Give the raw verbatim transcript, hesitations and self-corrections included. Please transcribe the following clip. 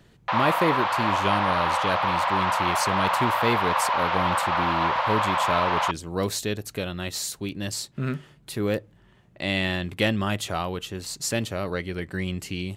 My favorite tea genre is Japanese green tea, so my two favorites are going to be Hojicha, which is roasted. It's got a nice sweetness mm-hmm. to it. And Genmai Cha, which is sencha, regular green tea.